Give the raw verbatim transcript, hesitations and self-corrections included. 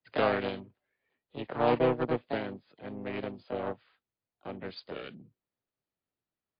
garden, he crawled over the fence and made himself understood.